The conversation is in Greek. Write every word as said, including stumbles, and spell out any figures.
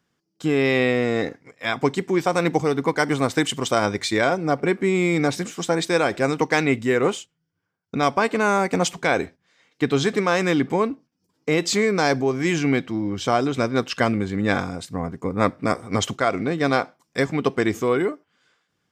Και από εκεί που θα ήταν υποχρεωτικό κάποιος να στρίψει προς τα δεξιά, να πρέπει να στρίψει προς τα αριστερά. Και αν δεν το κάνει εγκαίρος, να πάει και να, και να στουκάρει. Και το ζήτημα είναι λοιπόν έτσι να εμποδίζουμε τους άλλους, δηλαδή να τους κάνουμε ζημιά στην πραγματικότητα, να, να, να στουκάρουν, για να έχουμε το περιθώριο